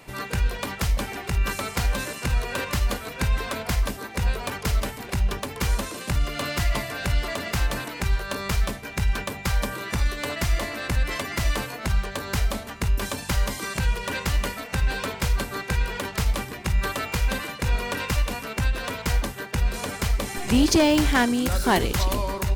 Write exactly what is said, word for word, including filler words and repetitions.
دی جی حمید خارجی.